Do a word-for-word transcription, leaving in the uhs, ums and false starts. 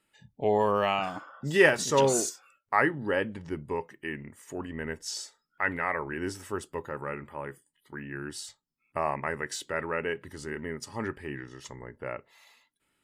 Or uh, yeah, so just... I read the book in forty minutes. I'm not a reader. This is the first book I've read in probably three years. Um, I like sped read it because I mean it's one hundred pages or something like that.